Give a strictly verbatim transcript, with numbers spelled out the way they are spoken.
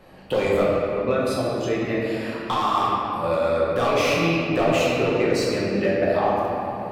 To je velký problém samozřejmě. A e, další, další krok je ve směru D P H.